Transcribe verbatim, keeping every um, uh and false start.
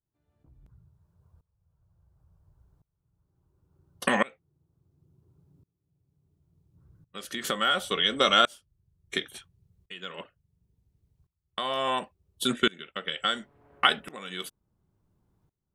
Alright. Let's kick some ass or get that ass kicked. Either or. Uh, seems pretty good. Okay, I'm. I do want to use